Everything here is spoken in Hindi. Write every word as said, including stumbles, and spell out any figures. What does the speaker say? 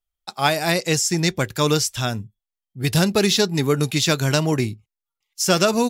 आय आय एस सीने पटकावलं स्थान. विधान परिषद निवडणुकीच्या घडामोडी. सदाभाऊ